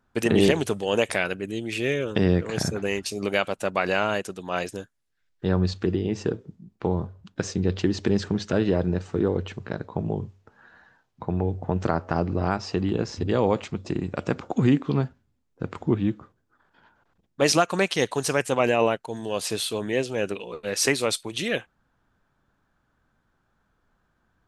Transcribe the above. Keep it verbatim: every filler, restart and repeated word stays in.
B D M G é E, muito bom, né, cara? B D M G é um é, é um cara, excelente lugar pra trabalhar e tudo mais, né? é uma experiência, pô, assim, já tive experiência como estagiário, né? Foi ótimo, cara. Como, como contratado lá, seria, seria ótimo ter, até pro currículo, né? Até pro currículo. Mas lá como é que é? Quando você vai trabalhar lá como assessor mesmo, é, do- é seis horas por dia?